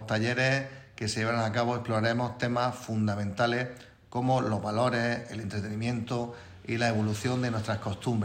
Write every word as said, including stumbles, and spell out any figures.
talleres que se llevarán a cabo exploraremos temas fundamentales como los valores, el entretenimiento y la evolución de nuestras costumbres.